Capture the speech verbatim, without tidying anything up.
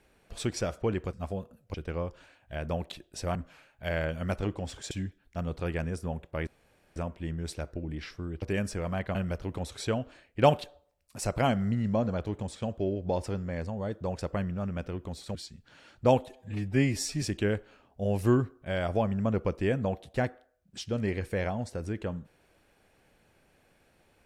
Pour ceux qui ne savent pas, les protéines, et cetera. Euh, donc, c'est vraiment euh, un matériau construction dans notre organisme. Donc, par exemple, les muscles, la peau, les cheveux. Les protéines, c'est vraiment quand même un matériau de construction. Et donc, ça prend un minimum de matériaux de construction pour bâtir une maison, right? Donc, ça prend un minimum de matériaux de construction aussi. Donc, l'idée ici, c'est qu'on veut euh, avoir un minimum de protéines. Donc, quand je donne des références, c'est-à-dire comme